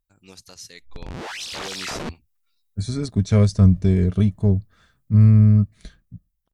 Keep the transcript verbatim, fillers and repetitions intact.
no está seco, está buenísimo. Eso se escucha bastante rico. Mm,